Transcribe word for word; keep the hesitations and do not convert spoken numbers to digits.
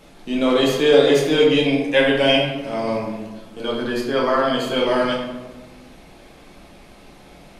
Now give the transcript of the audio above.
You know, they still they still getting everything. Um, you know, they still learning, they still learning.